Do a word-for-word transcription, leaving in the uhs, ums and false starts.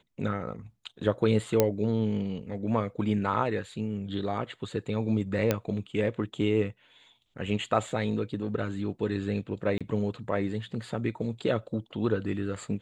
Na, já conheceu algum, alguma culinária assim de lá? Tipo, você tem alguma ideia como que é? Porque a gente está saindo aqui do Brasil, por exemplo, para ir para um outro país, a gente tem que saber como que é a cultura deles assim